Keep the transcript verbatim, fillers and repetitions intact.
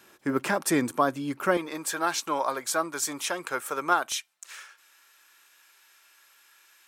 who were captained by the Ukraine international Alexander Zinchenko for the match.